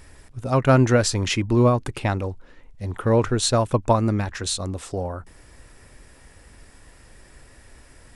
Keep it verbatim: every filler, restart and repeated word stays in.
Without undressing, she blew out the candle and curled herself upon the mattress on the floor.